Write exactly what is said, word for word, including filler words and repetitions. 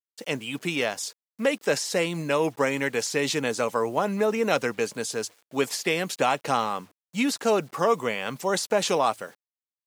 and U P S. Make the same no-brainer decision as over one million other businesses with Stamps dot com. Use code PROGRAM for a special offer.